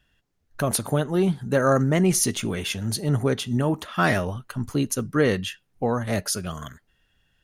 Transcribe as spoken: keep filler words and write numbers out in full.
Consequently, there are many situations in which no tile completes a bridge or hexagon.